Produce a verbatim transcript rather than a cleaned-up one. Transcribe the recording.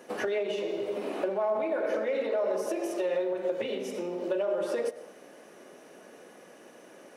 creation. And while we are created on the sixth day with the beast, and the number six